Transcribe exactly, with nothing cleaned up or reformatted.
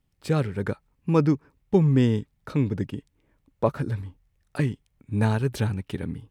ꯆꯥꯔꯨꯔꯒ ꯃꯗꯨ ꯄꯨꯝꯃꯦ ꯈꯪꯕꯗꯒꯤ ꯄꯥꯈꯠꯂꯝꯃꯤ꯫ ꯑꯩ ꯅꯥꯔꯗ꯭ꯔꯥꯅ ꯀꯤꯔꯝꯃꯤ꯫